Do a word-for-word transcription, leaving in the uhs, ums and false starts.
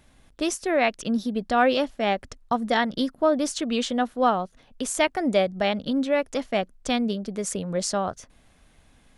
This direct inhibitory effect of the unequal distribution of wealth is seconded by an indirect effect tending to the same result.